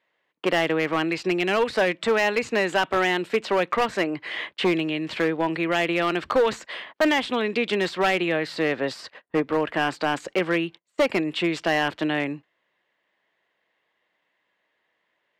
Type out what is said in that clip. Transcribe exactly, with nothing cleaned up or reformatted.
G'day to everyone listening in, and also to our listeners up around Fitzroy Crossing, tuning in through Wongi Radio, and of course the National Indigenous Radio Service, who broadcast us every second Tuesday afternoon.